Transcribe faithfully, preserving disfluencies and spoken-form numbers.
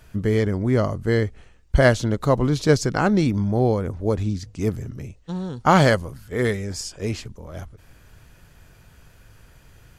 bed, and we are a very passionate couple. It's just that I need more than what he's giving me. Mm-hmm. I have a very insatiable appetite.